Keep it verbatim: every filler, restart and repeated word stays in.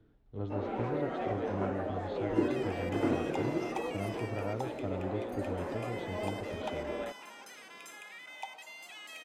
Les despeses extraordinàries necessàries que generi l'estat seran sufragades per ambdós progenitors al cinquanta per cent.